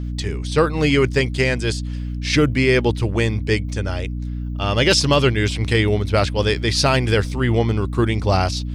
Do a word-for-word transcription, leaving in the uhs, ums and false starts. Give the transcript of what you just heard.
too. Certainly you would think Kansas should be able to win big tonight. Um, I guess some other news from K U women's basketball. They, they signed their three-woman recruiting class